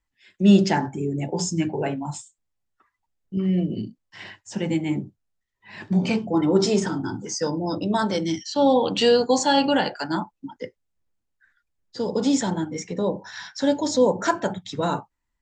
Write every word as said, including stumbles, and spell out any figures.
みーちゃんっていうね、オス猫がいます。うん。それでね、もう結構ね、おじいさんなんですよ。もう今でね、そう、じゅうごさいぐらいかな、今で。そう、おじいさんなんですけど、それこそ飼った時は、